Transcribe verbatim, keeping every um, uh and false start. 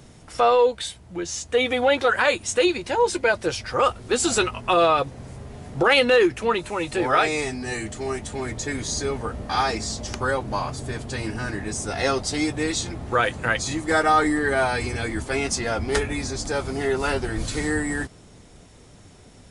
folks, with Stevie Winkler. Hey, Stevie, tell us about this truck. This is an uh, brand new twenty twenty-two, brand right? Brand new twenty twenty-two Silver Ice Trail Boss fifteen hundred. It's the L T edition. Right, right. So you've got all your, uh, you know, your fancy amenities and stuff in here, leather interior.